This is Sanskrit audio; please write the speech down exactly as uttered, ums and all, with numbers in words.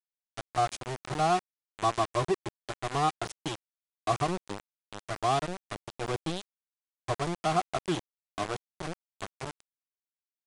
तथा श्रृंखला मम बहु इष्टतमा अस्ति। अहं तु इष्टवान् पठितवती। भवन्तः अपि अवश्यं पठन्तु।